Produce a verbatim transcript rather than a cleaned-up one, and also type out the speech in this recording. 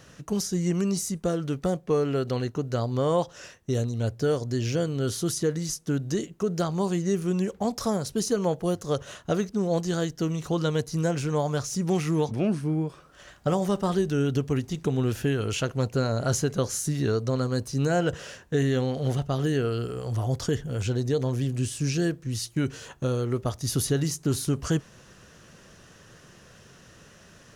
Conseiller municipal de Paimpol dans les Côtes-d'Armor et animateur des jeunes socialistes des Côtes-d'Armor. Il est venu en train spécialement pour être avec nous en direct au micro de la matinale. Je l'en remercie. Bonjour. Bonjour. Alors on va parler de, de politique comme on le fait chaque matin à cette heure-ci dans la matinale et on, on va parler, euh, on va rentrer, j'allais dire, dans le vif du sujet puisque euh, le Parti socialiste se prépare.